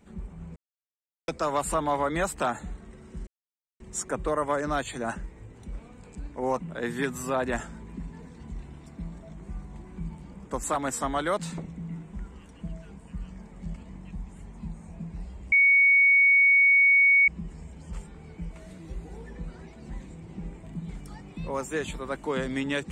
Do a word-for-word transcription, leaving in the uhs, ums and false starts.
Этого самого места, с которого и начали. Вот вид сзади. Тот самый самолет. Вот здесь что-то такое миниатюрное.